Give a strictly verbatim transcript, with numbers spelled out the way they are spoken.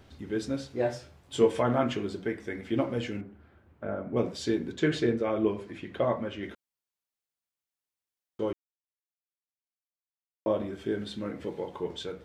your business. Yes. So financial is a big thing. If you're not measuring, um, well, the, saying, the two sayings I love, if you can't measure your body, the famous American football coach said,